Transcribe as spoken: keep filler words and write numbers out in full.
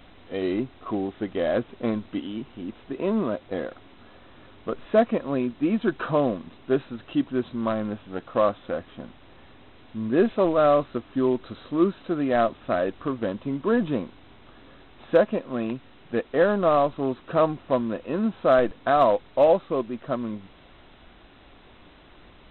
A, cools the gas, and B, heats the inlet air. But secondly, these are cones. This is, keep this in mind, this is a cross-section. This allows the fuel to sluice to the outside, preventing bridging. Secondly, the air nozzles come from the inside out, also becoming